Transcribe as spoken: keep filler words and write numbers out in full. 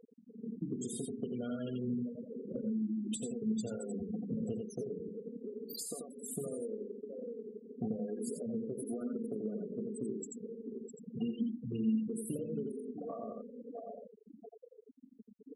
just sort of put line and tone tone and a sort of soft flow noise and a sort of wonderful way for the flute. The, the, the flavor uh,